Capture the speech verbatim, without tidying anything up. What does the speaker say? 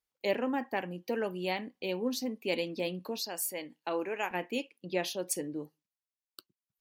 Erromatar mitologian egunsentiaren jainkosa zen Auroragatik jasotzen du.